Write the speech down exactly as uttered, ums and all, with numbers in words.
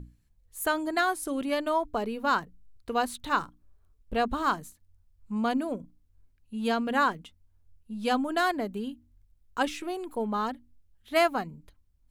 સંજ્ઞા સૂર્યનો પરિવાર ત્વષ્ટા, પ્રભાસ, મનુ, યમરાજ, યમુના નદી, અશ્વિનકુમાર, રેવંત.